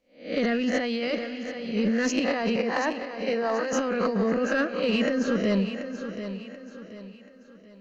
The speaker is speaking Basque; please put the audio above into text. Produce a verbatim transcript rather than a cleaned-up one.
Erabiltzaileek gimnastika ariketak edo aurrez aurreko borroka egiten zuten.